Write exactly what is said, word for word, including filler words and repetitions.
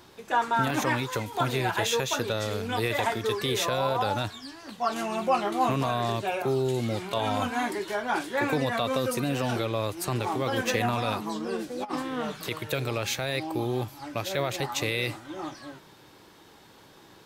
nhớ trồng ý trồng phong chứ chỉ sát sẽ là bây giờ cứ chỉ tì sơ rồi nè nó là cô một tò cô một tò tao chỉ nên rong cái là xong được cô bà cô chế nó là chỉ cô chọn cái là sai cô là sai và sai chế